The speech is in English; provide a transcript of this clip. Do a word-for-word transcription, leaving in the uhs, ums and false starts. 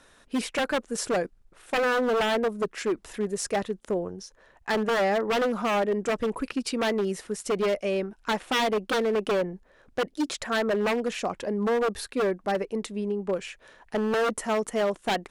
He struck up the slope, following the line of the troop through the scattered thorns, and there, running hard and dropping quickly to my knees for steadier aim, I fired again and again, but each time a longer shot and more obscured by the intervening bush, and no telltale thud